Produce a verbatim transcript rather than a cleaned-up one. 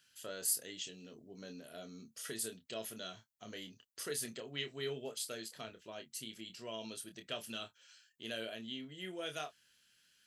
first Asian woman um, prison governor. I mean, prison, go- we we all watch those kind of like T V dramas with the governor, you know, and you you were that